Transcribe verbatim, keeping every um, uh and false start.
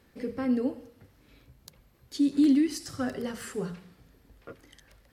Quelques panneaux qui illustrent la foi.